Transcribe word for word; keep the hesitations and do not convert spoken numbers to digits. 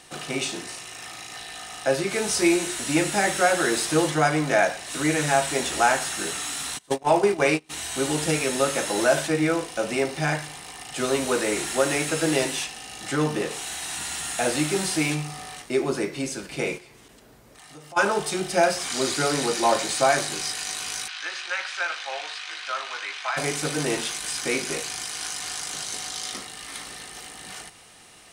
applications. As you can see, the impact driver is still driving that three and a half inch lag screw. So while we wait, we will take a look at the left video of the impact drilling with a one eighth of an inch drill bit. As you can see, it was a piece of cake. The final two tests was drilling with larger sizes. This next set of holes is done with a five eighths of an inch spade bit.